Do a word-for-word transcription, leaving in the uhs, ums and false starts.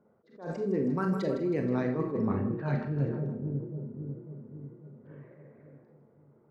รัชกาลที่หนึ่งมั่นใจได้อย่างไรว่ากฎหมายมันคลาดเคลื่อน